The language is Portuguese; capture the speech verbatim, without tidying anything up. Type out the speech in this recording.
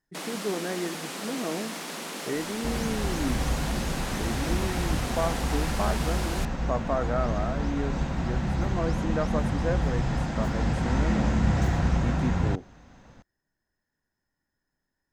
Estudou, né, e ele disse: "Não, ele ele passou pagando, né, pra pagar lá", e eu e eu disse: "Não, mas isso ainda faço reserva", ele disse: "Pra medicina não". E tipo